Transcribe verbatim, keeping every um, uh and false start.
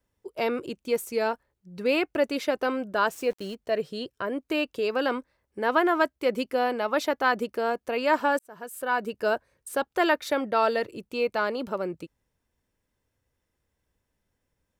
M इत्यस्य द्वे प्रतिशतं दास्यति तर्हि अन्ते केवलं नवनवत्यधिक नवशताधिक त्रयःसहस्राधिक सप्तलक्षं डालर् इत्येतानि भवन्ति।